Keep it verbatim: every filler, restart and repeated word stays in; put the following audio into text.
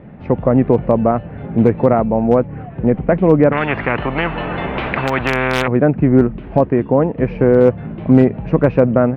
Sokkal nyitottabbá, mint ahogy korábban volt. Itt a technológiáról annyit kell tudni, hogy, hogy rendkívül hatékony, és ami sok esetben